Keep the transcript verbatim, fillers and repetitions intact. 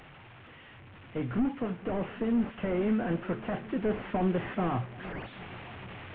A group of dolphins came and protected us from the sharks.